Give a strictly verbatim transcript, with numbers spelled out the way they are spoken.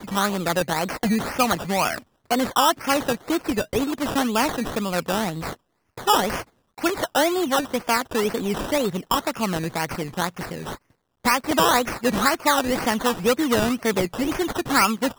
Italian leather bags do so much more, and is all priced at fifty to eighty percent less than similar brands. Plus, Quince only works with factories that use safe and ethical manufacturing practices. Pack your bags with high-quality essentials you'll be wearing for vacations to come with